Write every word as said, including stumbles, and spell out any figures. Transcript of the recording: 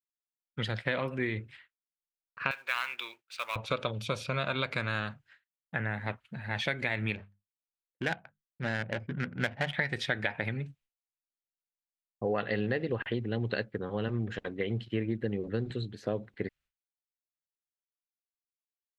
مش هتلاقي قصدي حد عنده سبعتاشر تمنتاشر سنة قال لك أنا أنا هت هاشجّع الميلان، لأ، ما ما فيهاش حاجة تتشجّع فاهمني؟ هو النادي الوحيد اللي أنا متأكد إن هو لَم مشجعين كتير جدًا يوفنتوس بسبب كريس